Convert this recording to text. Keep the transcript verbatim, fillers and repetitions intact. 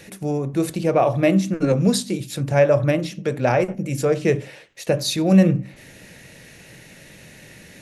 Wo durfte ich aber auch Menschen oder musste ich zum Teil auch Menschen begleiten, die solche Stationen